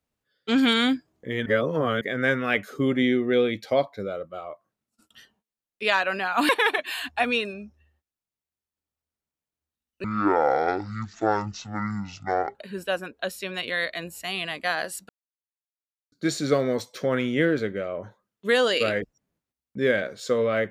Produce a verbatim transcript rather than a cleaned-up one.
Mm-hmm. You know, and then like, who do you really talk to that about? Yeah, I don't know. I mean, yeah, you find somebody who's not, who doesn't assume that you're insane, I guess. This is almost twenty years ago. Really? Like, yeah. So like,